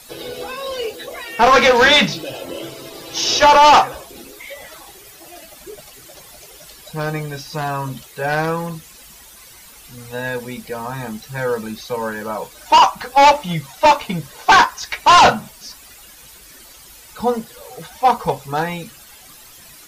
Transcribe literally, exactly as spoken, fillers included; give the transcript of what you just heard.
Holy crap! How do I get rid? Shut up! Turning the sound down. There we go. I am terribly sorry about. Fuck off, you fucking fat cunt! Con. Oh, fuck off, mate.